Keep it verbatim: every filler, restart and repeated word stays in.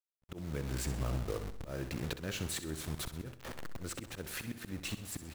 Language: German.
dumm, wenn sie es nicht machen würden, weil die International Series funktioniert und es gibt halt viele, viele Teams, die sich